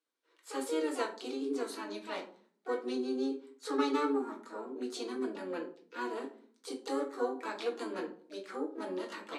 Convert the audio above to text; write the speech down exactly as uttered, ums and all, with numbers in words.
सासे रोजाबगिरि हिनजावसानिफ्राय पद्मिनीनि समायना महरखौ मिथिनो मोनदोंमोन आरो चित्तौड़खौ गाग्लोबदोंमोन बेखौ मोननो थाखाय।